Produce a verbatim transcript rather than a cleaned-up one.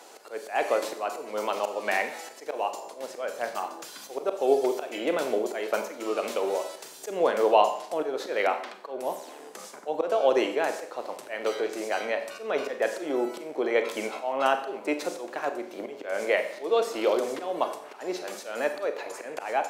佢第一個説話都唔會問我個名，即刻話講個笑話嚟聽下。我覺得好好得意，因為冇第二份職業會咁做喎，即係冇人會話哦，你律師嚟㗎，告我。我覺得我哋而家係的確同病毒對戰緊嘅，因為日日都要兼顧你嘅健康啦，都唔知出到街會點樣嘅。好多時我用幽默喺呢場上咧，都係提醒大家